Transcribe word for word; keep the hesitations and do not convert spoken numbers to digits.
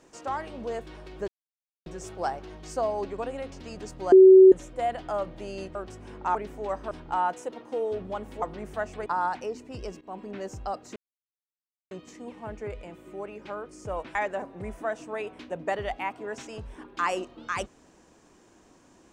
Starting with the display. So you're going to get H D display instead of the uh, forty-four hertz uh, typical one forty refresh rate. Uh, H P is bumping this up to two hundred forty hertz. So the higher the refresh rate, the better the accuracy. I I